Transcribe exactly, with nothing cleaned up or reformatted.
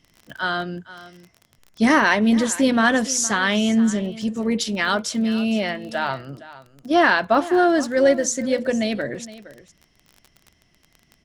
Um, yeah, I mean, just the amount of signs and people reaching out to me, and um, yeah, Buffalo is really the city of good neighbors.